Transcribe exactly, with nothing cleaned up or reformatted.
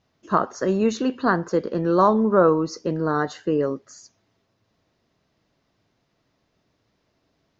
Pots are usually planted in long rows in large fields.